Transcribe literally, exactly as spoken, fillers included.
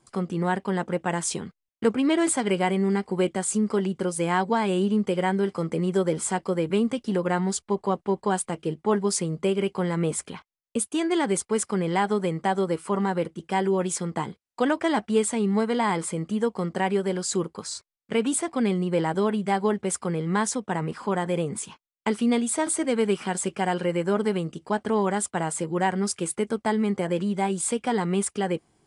Continuar con la preparación. Lo primero es agregar en una cubeta cinco litros de agua e ir integrando el contenido del saco de veinte kilogramos poco a poco hasta que el polvo se integre con la mezcla. Extiéndela después con el lado dentado de forma vertical u horizontal. Coloca la pieza y muévela al sentido contrario de los surcos. Revisa con el nivelador y da golpes con el mazo para mejor adherencia. Al finalizar se debe dejar secar alrededor de veinticuatro horas para asegurarnos que esté totalmente adherida y seca la mezcla de